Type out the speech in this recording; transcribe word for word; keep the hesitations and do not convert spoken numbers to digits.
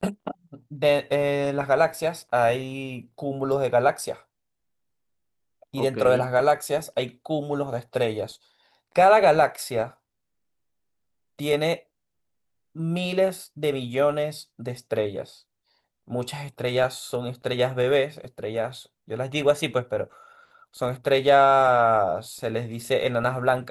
De, eh, las galaxias hay cúmulos de galaxias y Ok, dentro de las galaxias hay cúmulos de estrellas. Cada galaxia tiene miles de millones de estrellas. Muchas estrellas son estrellas bebés, estrellas, yo las digo así pues, pero son estrellas, se les dice enanas blancas.